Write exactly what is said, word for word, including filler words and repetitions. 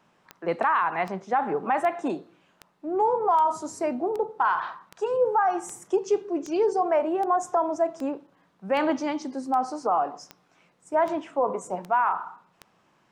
Letra A, né? A gente já viu. Mas aqui, no nosso segundo par, quem vai, que tipo de isomeria nós estamos aqui vendo diante dos nossos olhos? Se a gente for observar,